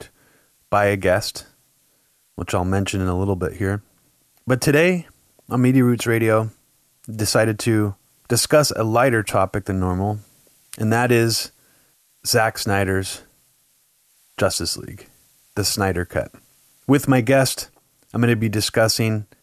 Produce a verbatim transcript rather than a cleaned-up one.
asked by a guest, which I'll mention in a little bit here. But today on Media Roots Radio, decided to discuss a lighter topic than normal, and that is Zack Snyder's Justice League, the Snyder Cut. With my guest, I'm going to be discussing